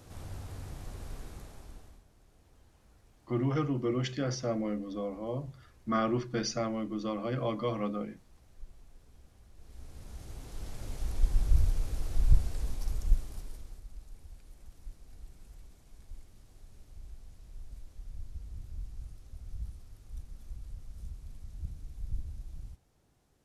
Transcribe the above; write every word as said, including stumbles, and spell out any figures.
گروه رو به رشدی از سرمایه‌گذارها معروف به سرمایه‌گذارهای آگاه را داریم.